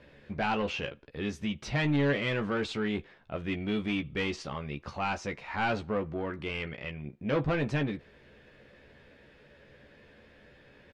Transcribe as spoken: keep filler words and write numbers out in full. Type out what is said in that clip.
Battleship. It is the ten-year anniversary of the movie based on the classic Hasbro board game, and no pun intended,